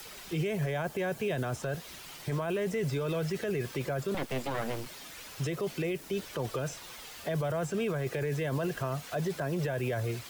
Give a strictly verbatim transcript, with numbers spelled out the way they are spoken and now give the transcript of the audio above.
इहे हयातियाती अनासर हिमालय जे जियोलॉजिकल इर्तिका जो नतीजो आहिनि जेको प्लेट टेक्टोनिक्स ऐं बराज़मी वहिकरे जे अमल खां अॼु ताईं जारी आहे।